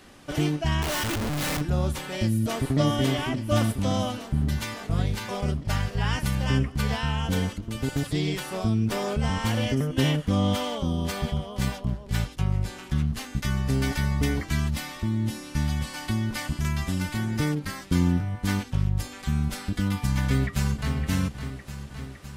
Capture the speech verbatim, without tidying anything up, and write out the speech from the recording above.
Los besos doy al costón, no importan las cantidades, si son dólares mejor.